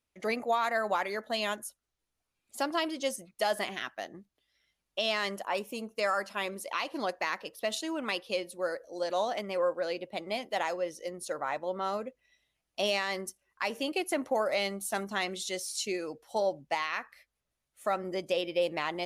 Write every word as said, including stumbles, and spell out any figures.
drink water, water your plants. Sometimes it just doesn't happen. And I think there are times I can look back, especially when my kids were little and they were really dependent, that I was in survival mode. And I think it's important sometimes just to pull back from the day-to-day madness